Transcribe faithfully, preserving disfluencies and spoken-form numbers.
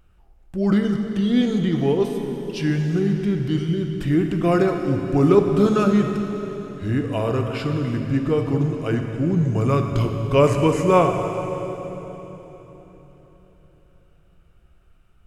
पुढील तीन दिवस चेन्नई ते दिल्ली थेट गाड्या उपलब्ध नाहीत हे आरक्षण लिपिकाकडून ऐकून मला धक्काच बसला.